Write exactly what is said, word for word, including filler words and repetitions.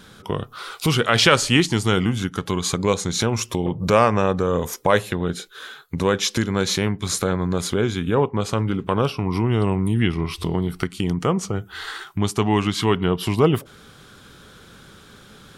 Слушай, а сейчас есть, не знаю, люди, которые согласны с тем, что да, надо впахивать двадцать четыре на семь постоянно на связи. Я вот на самом деле по нашим джуниорам не вижу, что у них такие интенции. Мы с тобой уже сегодня обсуждали.